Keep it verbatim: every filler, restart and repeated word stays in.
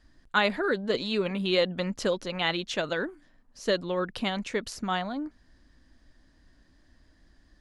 "I heard that you and he had been tilting at each other," said Lord Cantrip, smiling.